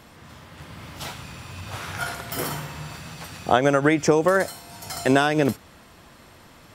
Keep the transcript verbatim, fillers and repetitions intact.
I'm going to reach over and now I'm going to